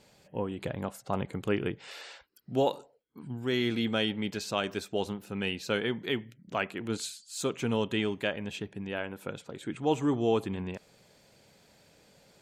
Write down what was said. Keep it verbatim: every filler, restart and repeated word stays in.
or you're getting off the planet completely. What really made me decide this wasn't for me, so it, it like it was such an ordeal getting the ship in the air in the first place, which was rewarding in the end.